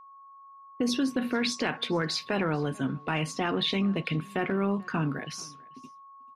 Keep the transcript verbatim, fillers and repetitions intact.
This was the first step towards federalism by establishing the Confederal Congress.